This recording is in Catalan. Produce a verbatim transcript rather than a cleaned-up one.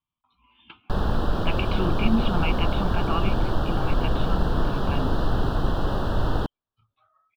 D'aquests últims, la meitat són catòlics i la meitat són protestants.